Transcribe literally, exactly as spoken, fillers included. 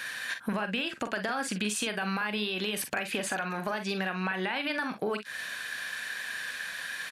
В обеих попадалась беседа Марии Ли с профессором Владимиром Малявиным о